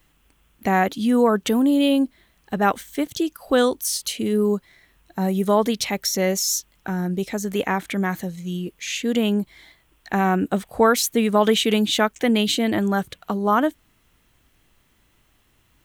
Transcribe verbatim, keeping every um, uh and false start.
that you are donating about fifty quilts to uh, Uvalde, Texas, um, because of the aftermath of the shooting. Um, of course, the Uvalde shooting shocked the nation and left a lot of